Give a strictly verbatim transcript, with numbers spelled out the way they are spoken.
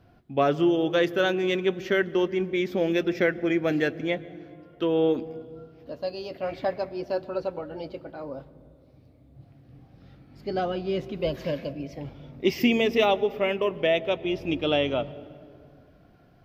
बाजू होगा इस तरह, यानी कि शर्ट दो तीन पीस होंगे तो शर्ट पूरी बन जाती है। तो जैसा कि ये फ्रंट साइड का पीस है, थोड़ा सा बॉर्डर नीचे कटा हुआ है। इसके अलावा ये इसकी बैक साइड का पीस है, इसी में से आपको फ्रंट और बैक का पीस निकल आएगा।